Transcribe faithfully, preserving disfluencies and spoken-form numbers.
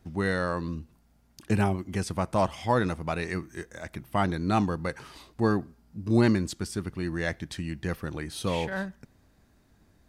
where, um, and I guess if I thought hard enough about it, it, it, I could find a number, but where women specifically reacted to you differently. So sure.